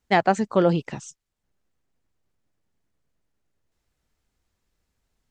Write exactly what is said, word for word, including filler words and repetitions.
caminatas ecológicas.